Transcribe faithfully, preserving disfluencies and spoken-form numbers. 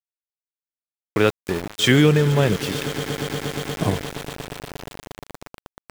これだってじゅうよねんまえの記事。あ、